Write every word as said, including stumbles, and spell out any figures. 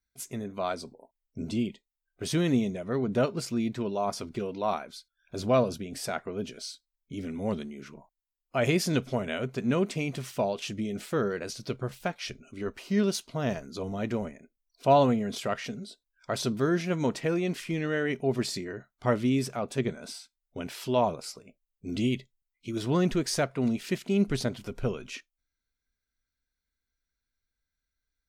It's inadvisable. Indeed, pursuing the endeavor would doubtless lead to a loss of guild lives, as well as being sacrilegious, even more than usual. I hasten to point out that no taint of fault should be inferred as to the perfection of your peerless plans, O my Doyen. Following your instructions, our subversion of Motelian funerary overseer, Parviz Altigonus, went flawlessly. Indeed, he was willing to accept only fifteen percent of the pillage,